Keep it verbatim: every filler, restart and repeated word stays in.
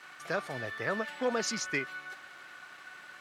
staff en interne pour m'assister.